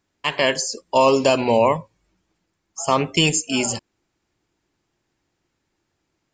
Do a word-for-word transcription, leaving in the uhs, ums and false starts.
Matters all the more. Something is